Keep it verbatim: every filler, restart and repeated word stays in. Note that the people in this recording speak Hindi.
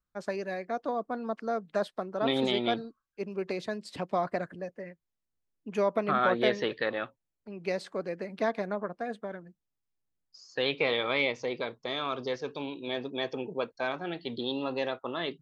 सही रहेगा तो अपन मतलब दस पंद्रह नहीं नहीं नहीं। फिजिकल इनविटेशन छपवा के रख लेते हैं, जो अपन हाँ, ये सही इम्पोर्टेंट कह रहे हो। गेस्ट को देते हैं। क्या कहना पड़ता है इस बारे में? सही कह रहे हो भाई, ऐसा ही करते हैं। और जैसे तुम मैं मैं तुमको बता रहा था ना कि डीन वगैरह को ना एक